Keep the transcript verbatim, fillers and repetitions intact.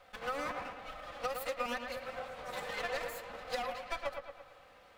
no, no se vale.